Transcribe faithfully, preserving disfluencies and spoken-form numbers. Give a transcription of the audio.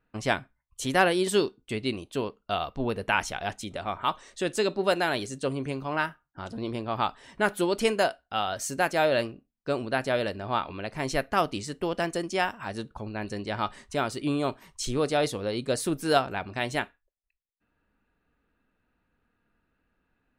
方向，其他的因素决定你做呃部位的大小，要记得哈。好，所以这个部分当然也是中性偏空啦，啊，中性偏空哈。那昨天的呃十大交易人跟五大交易人的话，我们来看一下到底是多单增加还是空单增加哈。姜老师运用期货交易所的一个数字哦，来我们看一下。